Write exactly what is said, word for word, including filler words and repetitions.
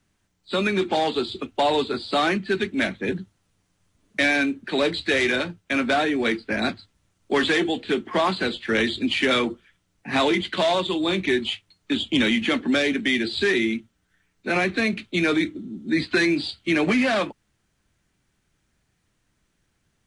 something that follows a, follows a scientific method and collects data and evaluates that, or is able to process trace and show how each causal linkage is, you know, you jump from A to B to C, then I think, you know, the, these things, you know, we have